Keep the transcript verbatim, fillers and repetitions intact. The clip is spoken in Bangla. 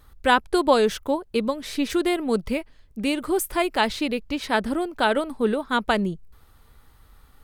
প্রাপ্তবয়স্ক এবং শিশুদের মধ্যে দীর্ঘস্থায়ী কাশির একটি সাধারণ কারণ হল হাঁপানি।